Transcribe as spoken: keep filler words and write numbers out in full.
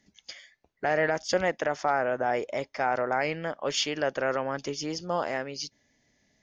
La relazione tra Faraday e Caroline oscilla tra romanticismo e amicizia.